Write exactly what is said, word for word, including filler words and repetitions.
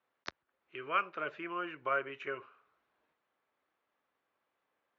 иван трофимович бабичев